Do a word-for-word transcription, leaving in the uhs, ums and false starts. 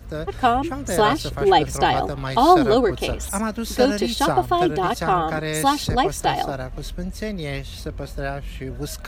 com slash lifestyle, all lowercase. Go to shopify dot com slash lifestyle.